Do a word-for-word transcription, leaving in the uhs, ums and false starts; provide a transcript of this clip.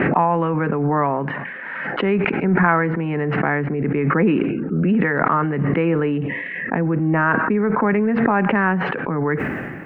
all over the world. Jake empowers me and inspires me to be a great leader on the daily. I would not be recording this podcast or working